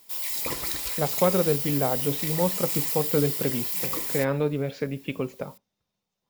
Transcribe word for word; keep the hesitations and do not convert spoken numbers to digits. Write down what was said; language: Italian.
La squadra del villaggio si dimostra più forte del previsto, creando diverse difficoltà.